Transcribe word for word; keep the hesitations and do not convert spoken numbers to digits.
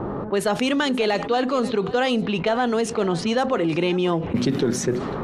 pues afirman que la actual constructora implicada no es conocida por el gremio. Quito el set